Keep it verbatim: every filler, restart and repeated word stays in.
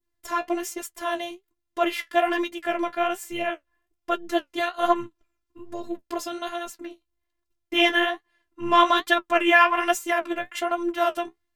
स्थापनस्य स्थाने परिष्करणमिति कर्मकारस्य पद्धत्या अहं बहु प्रसन्नः अस्मि। तेन मम च पर्यावरणस्यापि रक्षणं जातम्।